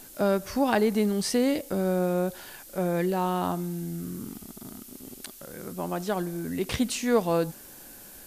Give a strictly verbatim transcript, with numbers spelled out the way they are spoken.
euh, pour aller dénoncer euh, euh, la, euh, on va dire l'écriture